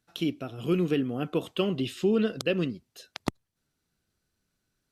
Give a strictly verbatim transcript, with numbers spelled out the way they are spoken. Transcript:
Marquée par un renouvellement important des faunes d'ammonite.